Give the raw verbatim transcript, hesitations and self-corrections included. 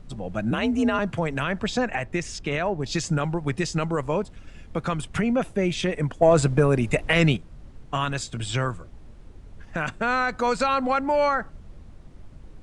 but ninety-nine point nine percent at this scale, with this number, with this number of votes, becomes prima facie implausibility to any honest observer. It goes on one more.